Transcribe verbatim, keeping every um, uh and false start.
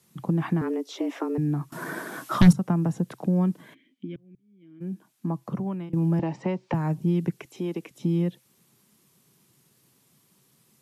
نكون نحن عم نتشافى منها، خاصة بس تكون يوميا مقرونة بممارسات تعذيب كتير كتير